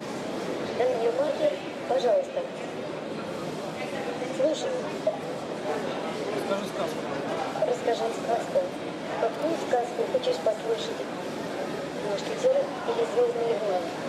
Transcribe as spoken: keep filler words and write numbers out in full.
Ангел Маркер, пожалуйста. Слушай. Расскажи сказку. Расскажи сказку. Какую сказку хочешь послушать? Мушкетеры или Звездные войны?